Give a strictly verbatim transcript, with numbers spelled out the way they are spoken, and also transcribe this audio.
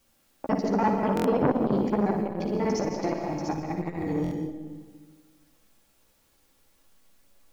ปัจจุบันนักวิจัยพวกนี้กำลังเป็นที่น่าสนใจของสำนักงานนี้